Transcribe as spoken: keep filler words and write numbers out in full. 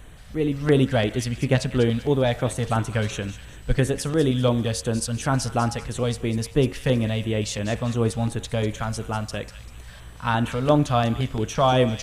really, really great is if you could get a balloon all the way across the Atlantic Ocean, because it's a really long distance, and transatlantic has always been this big thing in aviation. Everyone's always wanted to go transatlantic. And for a long time, people would try and would